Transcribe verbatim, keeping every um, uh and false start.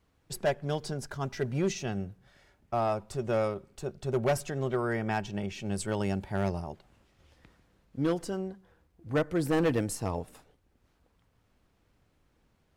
respect Milton's contribution uh, to the to, to the Western literary imagination is really unparalleled. Milton represented himself